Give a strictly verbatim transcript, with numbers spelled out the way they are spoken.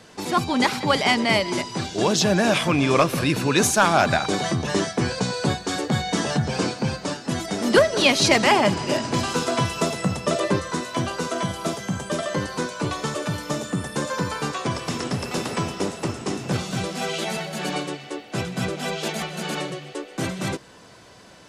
ساق نحو الآمال وجناح يرفرف للسعادة. دنيا الشباب.